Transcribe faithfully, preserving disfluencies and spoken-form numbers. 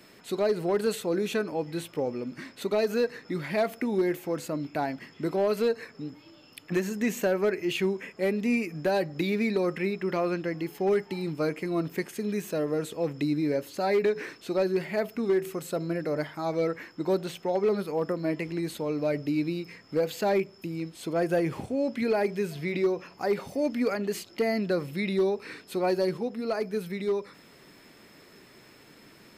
So guys, what is the solution of this problem? So guys, uh, you have to wait for some time, because uh, this is the server issue, and the the D V Lottery twenty twenty-four team working on fixing the servers of D V website. So guys, you have to wait for some minute or an hour, because this problem is automatically solved by D V website team. So guys, I hope you like this video. I hope you understand the video. So guys, I hope you like this video.